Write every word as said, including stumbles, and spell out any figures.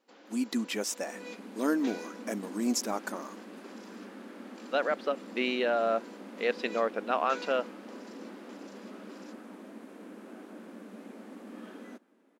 We do just that. Learn more at marines dot com. That wraps up the uh, A F C North, and now on to